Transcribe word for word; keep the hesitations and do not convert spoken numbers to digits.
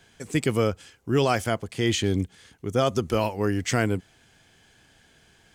Think of a real life application without the belt where you're trying to